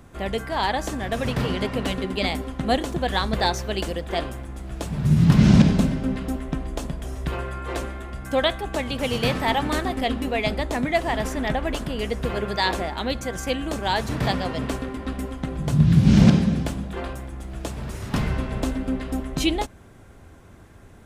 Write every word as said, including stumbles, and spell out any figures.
தடுக்க அரசு நடவடிக்கை எடுக்க வேண்டும் என மருத்துவர் ராமதாஸ் வலியுறுத்தல். தொடக்கப் பள்ளிகளிலே தரமான கல்வி வழங்க தமிழக அரசு நடவடிக்கை எடுத்து வருவதாக அமைச்சர் செல்லூர் ராஜு தகவல். சின்ன